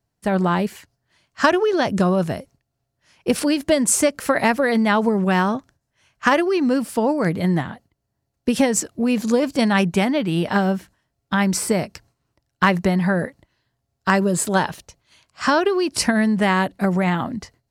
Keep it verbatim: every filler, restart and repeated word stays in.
our life? How do we let go of it? If we've been sick forever and now we're well, how do we move forward in that? Because we've lived an identity of, I'm sick, I've been hurt, I was left. How do we turn that around